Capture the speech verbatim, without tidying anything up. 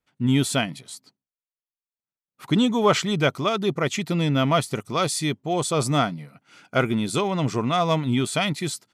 New Scientist. В книгу вошли доклады, прочитанные на мастер-классе по сознанию, организованном журналом New Scientist